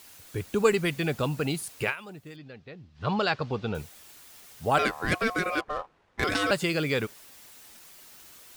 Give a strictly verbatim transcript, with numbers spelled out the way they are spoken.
పెట్టుబడి పెట్టిన company scam అని తేలిందంటే నమ్మలేకపోతున్నాను. వాళ్ళు చేయగలిగారు.